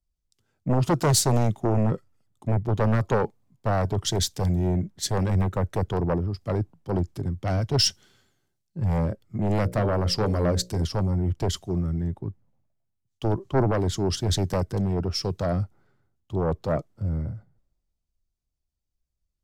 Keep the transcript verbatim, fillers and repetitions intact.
Minusta tässä, niin kun, kun me puhutaan NATO-päätöksestä, niin se on ennen kaikkea turvallisuuspoliittinen päätös. Millä tavalla suomalaisten ja Suomen yhteiskunnan niin kuin tur- turvallisuus ja sitä, että emme joudu sotaan tuota,